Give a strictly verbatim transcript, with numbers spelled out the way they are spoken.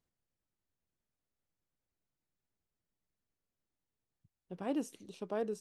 Ja, beides, ich war beides